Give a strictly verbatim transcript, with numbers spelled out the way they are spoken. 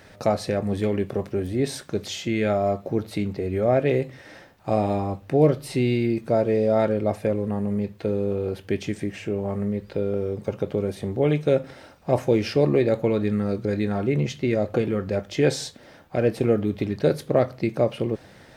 casei, a muzeului propriu-zis, cât și a curții interioare, a porții, care are la fel un anumit specific și o anumită încărcătură simbolică, a foișorului de acolo din Grădina Liniștii, a căilor de acces, a rețelelor de utilități, practic, absolut.